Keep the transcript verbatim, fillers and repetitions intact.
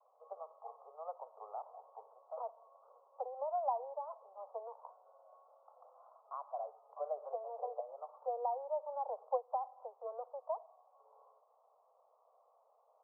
Cuéntanos, ¿por qué no la controlamos? ¿Por qué está... Ay, primero la ira no es enojo. Ah, caray, ¿cuál es la diferencia entre ira y enojo? Que la ira es una respuesta fisiológica